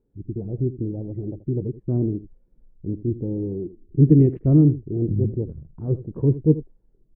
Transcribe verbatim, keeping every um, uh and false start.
Und die Laufmittel werden wahrscheinlich viele weg sein. Und, und sie ist da hinter mir gestanden. Wir haben es wirklich ausgekostet.